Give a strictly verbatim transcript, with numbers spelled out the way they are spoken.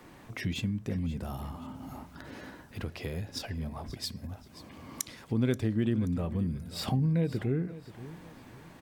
주심 때문이다. 이렇게 설명하고 있습니다. 오늘의 대귀리 문답은 성례들을